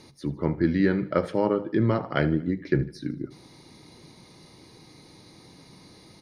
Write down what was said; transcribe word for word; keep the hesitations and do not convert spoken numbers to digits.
zu kompilieren erfordert immer einige Klimmzüge.